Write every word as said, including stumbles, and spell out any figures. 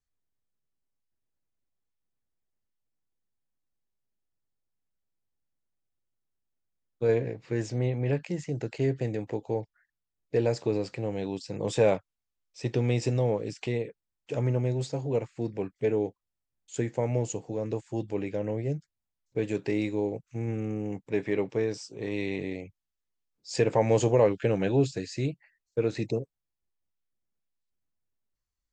Pues, pues mi- mira que siento que depende un poco de las cosas que no me gusten. O sea, si tú me dices, no, es que a mí no me gusta jugar fútbol, pero soy famoso jugando fútbol y gano bien, pues yo te digo, "Mm, prefiero pues eh, ser famoso por algo que no me guste, ¿sí? Pero si tú,